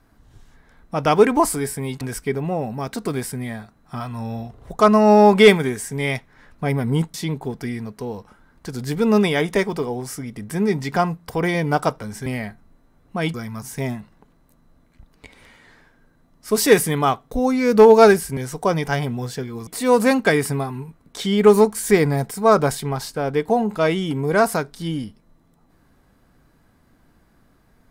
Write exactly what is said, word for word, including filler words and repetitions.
まあ、ダブルボスですね、ですけども、まあ、ちょっとですね、あの、他のゲームでですね、まあ、今、ミッド進行というのと、ちょっと自分のね、やりたいことが多すぎて、全然時間取れなかったんですね。まあ、いいございません。そしてですね、まあ、こういう動画ですね、そこはね、大変申し訳ございません。一応前回ですね、まあ、黄色属性のやつは出しました。で、今回、紫、